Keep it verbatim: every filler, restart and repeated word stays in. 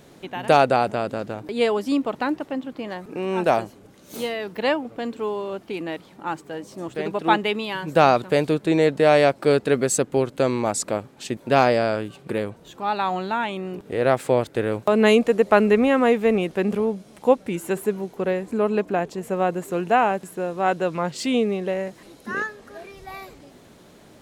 Da, da, da, da, da. E o zi importantă pentru tine astăzi? Da. E greu pentru tineri astăzi, nu știu, pentru, după pandemia asta? Da, așa. Pentru tineri de aia că trebuie să portăm masca și de aia e greu. Școala online? Era foarte rău. Înainte de pandemie am mai venit pentru copii să se bucure, lor le place să vadă soldați, să vadă mașinile.